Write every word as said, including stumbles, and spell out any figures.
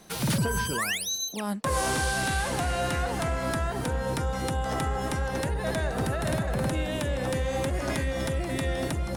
Socialize. One.